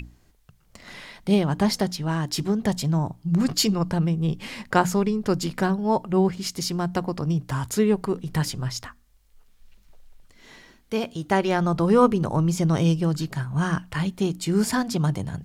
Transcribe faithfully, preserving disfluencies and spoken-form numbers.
で、私たちは自分たちの無知のためにガソリンと時間を浪費してしまったことに脱力いたしました。で、イタリアの土曜日のお店の営業時間は大抵じゅうさんじまでなんです。